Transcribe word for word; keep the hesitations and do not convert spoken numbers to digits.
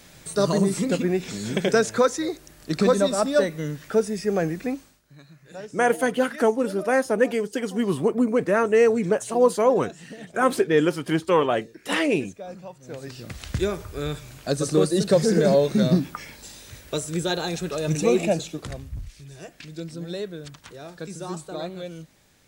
Da bin ich, da bin ich. Das ist Kossi. Ihr könnt ihn auch abdecken. Kossi ist hier mein Liebling. Matter of fact, y'all can come with us, because last time they gave us tickets, we was we went down there, we met so and so, and I'm sitting there listening to this story like, dang. Ja, äh, also ist los, ich kauf sie mir auch, ja. Was, wie seid ihr eigentlich mit eurem Label? Ich kein Stück haben. Ne? Mit unserem Label. Ja, kannst du sagen, wenn